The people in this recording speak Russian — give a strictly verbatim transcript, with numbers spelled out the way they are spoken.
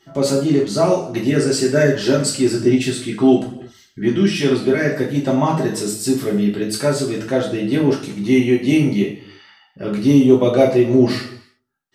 Посадили в зал, где заседает женский эзотерический клуб. Ведущий разбирает какие-то матрицы с цифрами и предсказывает каждой девушке, где ее деньги, где ее богатый муж.